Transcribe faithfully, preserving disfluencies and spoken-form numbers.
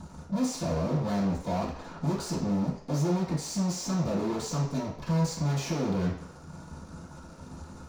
This fellow, Bradley thought, looks at me as though he could see somebody or something past my shoulder.